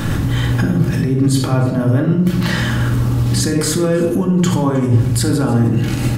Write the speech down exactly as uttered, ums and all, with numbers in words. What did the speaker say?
Lebenspartnerin sexuell untreu zu sein.